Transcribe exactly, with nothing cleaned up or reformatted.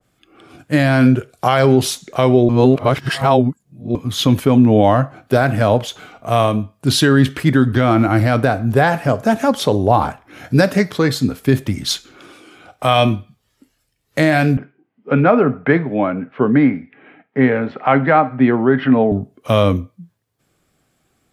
And I will, I will how some film noir that helps. Um, the series Peter Gunn, I have that. That helps. That helps a lot, and that takes place in the fifties. Um, and another big one for me is I've got the original uh,